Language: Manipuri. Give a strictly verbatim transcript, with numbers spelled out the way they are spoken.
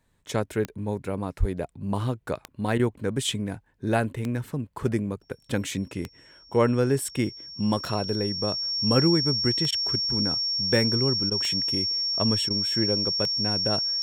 ꯆꯥꯇ꯭ꯔꯦꯠ ꯃꯧꯗ꯭ꯔꯥ ꯃꯥꯊꯣꯏꯗ ꯃꯍꯥꯛꯀ ꯃꯥꯌꯣꯛꯅꯕꯁꯤꯡꯅ ꯂꯥꯟꯊꯦꯡꯅꯐꯝ ꯈꯨꯗꯤꯡꯃꯛꯇ ꯆꯪꯁꯤꯟꯈꯤ꯫ ꯀꯣꯔꯟꯋꯥꯂꯤꯁꯀꯤ ꯃꯈꯥꯗ ꯂꯩꯕ ꯃꯔꯨꯑꯣꯏꯕ ꯕ꯭ꯔꯤꯇꯤꯁ ꯈꯨꯠꯄꯨꯅ ꯕꯦꯡꯒꯂꯣꯔꯕꯨ ꯂꯧꯁꯤꯟꯈꯤ ꯑꯃꯁꯨꯡ ꯁ꯭ꯔꯤꯔꯪꯒꯄꯠꯅꯥꯗ